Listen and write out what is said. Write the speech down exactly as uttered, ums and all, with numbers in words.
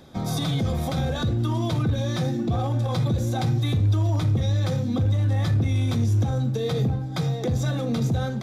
Si yo fuera tú, le bajo un poco esa actitud que me tiene distante. Piénsalo un instante.